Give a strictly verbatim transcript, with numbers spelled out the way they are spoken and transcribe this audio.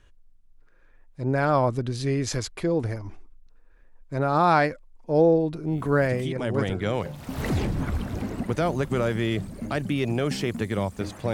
And now the disease has killed him. And I, old and gray, to keep and my withered. brain going. Without Liquid I V, I'd be in no shape to get off this plane.